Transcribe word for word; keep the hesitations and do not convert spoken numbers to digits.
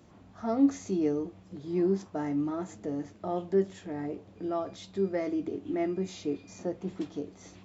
Hung seal used by masters of the tribe lodged to validate membership certificates.